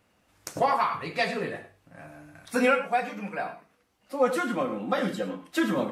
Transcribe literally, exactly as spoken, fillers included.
哗哈的感受来了。嗯，这女儿不换就这么个了。这我就这么用，没有结嘛，就这么。